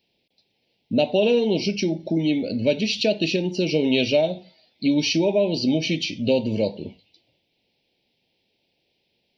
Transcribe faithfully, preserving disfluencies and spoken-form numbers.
Napoleon rzucił ku nim dwadzieścia tysięcy żołnierza i usiłował zmusić do odwrotu.